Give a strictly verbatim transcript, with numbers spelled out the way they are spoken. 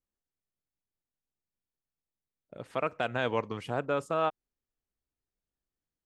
اتفرجت على النهايه برضه، مش هدا بس.